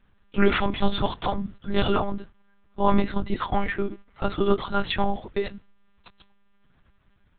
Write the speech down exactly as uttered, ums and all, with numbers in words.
Le champion sortant, l'Irlande, remet son titre en jeu face aux autres nations européennes.